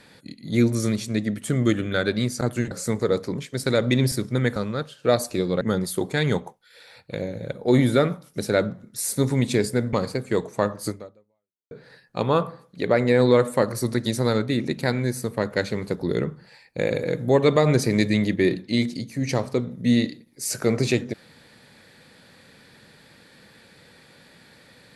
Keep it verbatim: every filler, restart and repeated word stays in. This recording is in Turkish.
Yıldız'ın içindeki bütün bölümlerden insan çocuk sınıflara atılmış. Mesela benim sınıfımda mekanlar rastgele olarak mühendisliği okuyan yok. Ee, o yüzden mesela sınıfım içerisinde maalesef yok. Farklı sınıflarda var. Ama ya ben genel olarak farklı sınıftaki insanlarla değil de kendi sınıf arkadaşlarımla takılıyorum. Ee, bu arada ben de senin dediğin gibi ilk iki üç hafta bir sıkıntı çektim.